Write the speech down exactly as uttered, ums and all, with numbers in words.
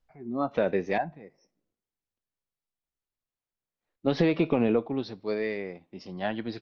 Ay, no, hasta desde antes. No se ve que con el Oculus se puede diseñar. Yo pensé